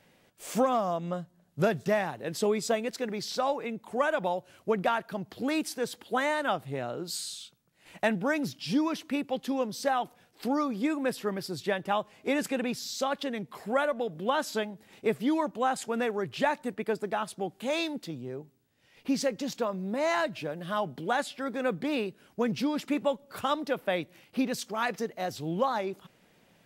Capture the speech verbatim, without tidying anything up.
from the dead. And so he's saying it's going to be so incredible when God completes this plan of his and brings Jewish people to himself through you, Mister and Missus Gentile. It is going to be such an incredible blessing. If you were blessed when they rejected because the gospel came to you, he said, just imagine how blessed you're going to be when Jewish people come to faith. He describes it as life